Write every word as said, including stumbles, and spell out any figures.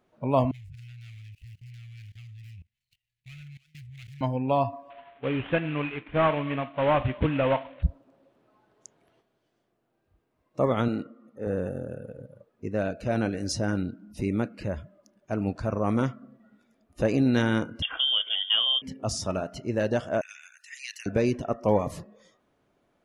اللهم رحمه الله. ويسن الإكثار من الطواف كل وقت. طبعا إذا كان الإنسان في مكة المكرمة فإن الصلاة إذا دخل تحية البيت الطواف